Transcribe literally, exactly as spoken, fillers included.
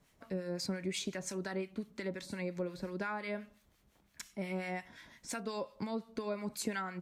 eh, sono riuscita a salutare tutte le persone che volevo salutare. È stato molto emozionante